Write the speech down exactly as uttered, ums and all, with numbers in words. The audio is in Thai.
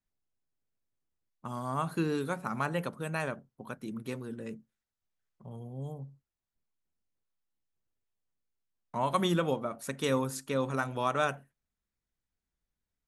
อ๋อคือก็สามารถเล่นกับเพื่อนได้แบบปกติเหมือนเกมอื่นเลยโอ้อ๋อก็มีระบบแบบสเกลสเกลพลังบอสว่า